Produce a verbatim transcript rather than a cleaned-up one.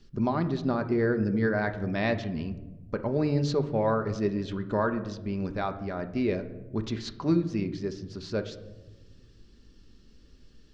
The mind does not err in the mere act of imagining, but only insofar as it is regarded as being without the idea, which excludes the existence of such